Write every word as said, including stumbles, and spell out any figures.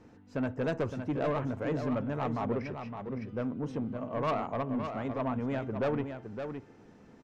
سنه ثلاثة وستين الاول احنا في عز ما بنلعب مع بروشيتش، ده موسم رائع رغم اسماعيل طبعا يوميها في الدوري